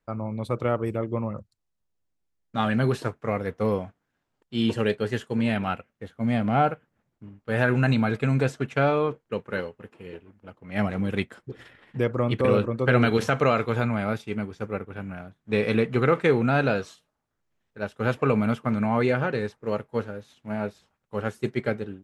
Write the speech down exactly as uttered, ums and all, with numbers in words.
O sea, no, no se atreve a pedir algo nuevo. No, a mí me gusta probar de todo. Y sobre todo si es comida de mar. Si es comida de mar, puede ser algún animal que nunca he escuchado, lo pruebo, porque la comida de mar es muy rica. De Y pronto, de pero, pronto te pero me guste. gusta probar cosas nuevas, sí, me gusta probar cosas nuevas. De, el- yo creo que una de las, de las cosas, por lo menos cuando uno va a viajar, es probar cosas nuevas, cosas típicas del,